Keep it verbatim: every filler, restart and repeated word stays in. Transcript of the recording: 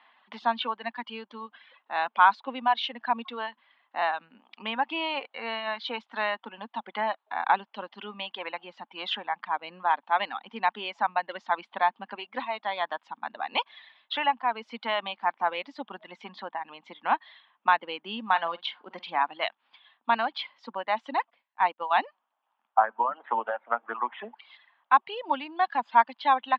සංශෝධන කටයුතු පාස්කු විමර්ශන කමිටුව මේ වගේ ශේත්‍ර තුලිනුත් අපිට අලුත් තොරතුරු මේ ගෙවිලා ගිය සතියේ ශ්‍රී ලංකාවෙන් වාර්තා වෙනවා. ඉතින් අපි ඒ සම්බන්ධව සවිස්තරාත්මක විග්‍රහයටයි අදත් සම්බන්ධ වන්නේ. ශ්‍රී ලංකාවේ සිට මේ කර්තව්‍යයට සුපුරුදු ලෙසින් සෝදානම් වෙමින් සිටිනවා මාධ්‍යවේදී මනෝජ් උදටියාවල. මනෝජ් සුබෝදෑසනක් අයිබෝවන්. අයිබෝවන් සුබෝදෑසනක් දිල්රුක්ෂ. අපි මුලින්ම සාකච්ඡාවට ලක්